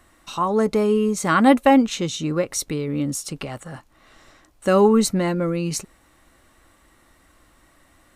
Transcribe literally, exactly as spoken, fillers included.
holidays and adventures you experienced together. Those memories